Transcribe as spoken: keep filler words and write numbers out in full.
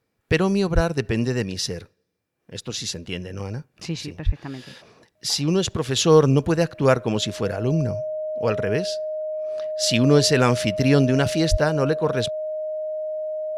Pero mi obrar depende de mi ser. Esto sí se entiende, ¿no, Ana? Sí, sí, sí, perfectamente. Si uno es profesor, no puede actuar como si fuera alumno, o al revés. Si uno es el anfitrión de una fiesta, no le corresponde